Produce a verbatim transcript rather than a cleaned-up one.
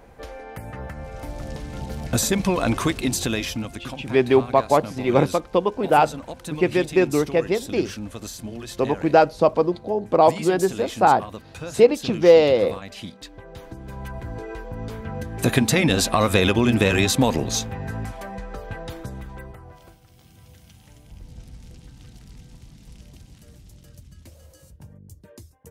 A simple and quick installation of the compact vendeu um pacotezinho agora, só que toma cuidado, porque vendedor quer vender. Toma cuidado só para não comprar o que não é necessário. Se ele tiver... The containers are available in various models.